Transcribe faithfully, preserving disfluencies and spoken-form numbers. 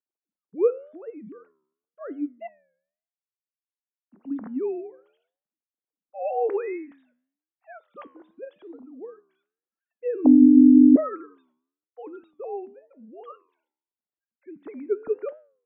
What flavor are you in? Yours. Always have something special in the works. And burner on the stove at once. Continue to cook up